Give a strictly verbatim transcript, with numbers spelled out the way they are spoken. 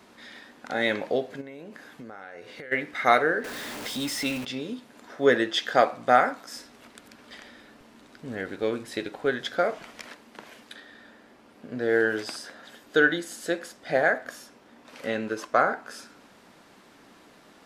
I am opening my Harry Potter T C G Quidditch Cup box. There we go, you can see the Quidditch Cup. There's thirty-six packs in this box.